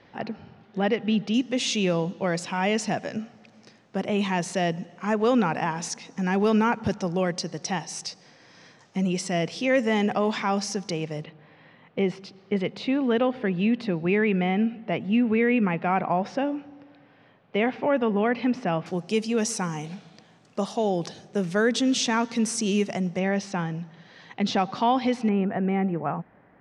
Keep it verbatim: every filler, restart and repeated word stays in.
let it be deep as Sheol or as high as heaven. But Ahaz said, I will not ask, and I will not put the Lord to the test. And he said, Hear then, O house of David, is, is it too little for you to weary men, that you weary my God also? Therefore the Lord himself will give you a sign. Behold, the virgin shall conceive and bear a son, and shall call his name Emmanuel.